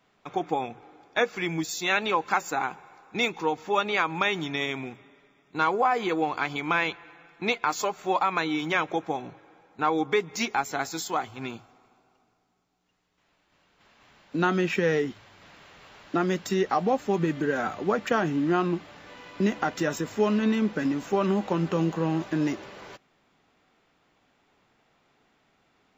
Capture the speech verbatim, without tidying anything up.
Akopon efiri musua ne okasa ne nkrofo ne aman nyinaa mu na waye won aheman ne asofo ama ye Nyankopon na obedi asase so ahene na mehwei na meti abofo bebra watwa ahenwa no ne atiasefo no ne mpanifo no kontonkron ne